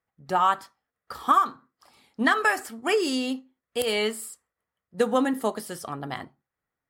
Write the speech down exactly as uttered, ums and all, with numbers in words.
dot com. Number three is the woman focuses on the man.